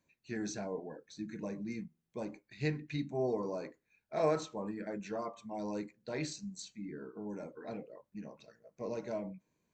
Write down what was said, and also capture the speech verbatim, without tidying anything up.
here's how it works. You could like leave like hint people or like, oh, that's funny. I dropped my like Dyson sphere or whatever. I don't know. You know what I'm talking about. But like um